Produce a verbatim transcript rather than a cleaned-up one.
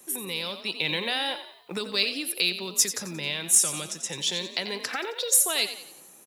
nailed the internet. The way he's able to command so much attention and then kind of just like